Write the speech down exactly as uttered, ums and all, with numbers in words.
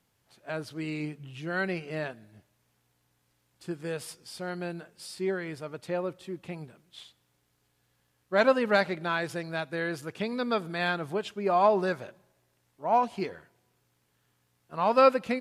as we journey in to this sermon series of A Tale of Two Kingdoms, readily recognizing that there is the kingdom of man of which we all live in. We're all here. And although the kingdom